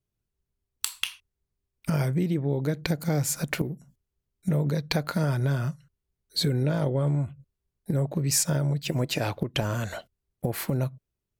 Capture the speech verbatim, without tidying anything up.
abiri bw'ogattako asatu n'ogattako ana zonna awamu n'okubisaamu kimu kyakutaano ofuna